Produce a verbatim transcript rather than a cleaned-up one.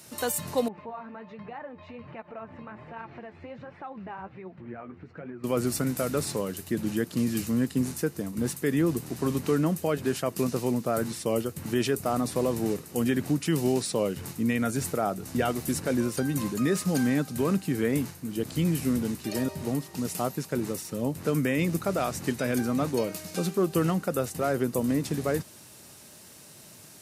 como forma de garantir que a próxima safra seja saudável. O Iagro fiscaliza o vazio sanitário da soja, que é do dia quinze de junho a quinze de setembro. Nesse período, o produtor não pode deixar a planta voluntária de soja vegetar na sua lavoura, onde ele cultivou soja, e nem nas estradas. O Iagro fiscaliza essa medida. Nesse momento, do ano que vem, no dia quinze de junho do ano que vem, vamos começar a fiscalização também do cadastro que ele está realizando agora. Então, se o produtor não cadastrar, eventualmente ele vai